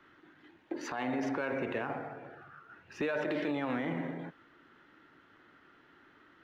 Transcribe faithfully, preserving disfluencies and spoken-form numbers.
sine square theta ছিয়াশি নিয়মে